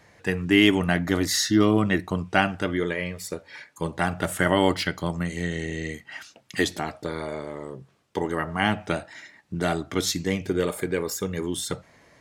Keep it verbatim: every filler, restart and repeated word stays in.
tendeva un'aggressione con tanta violenza, con tanta ferocia come è, è stata programmata dal presidente della Federazione Russa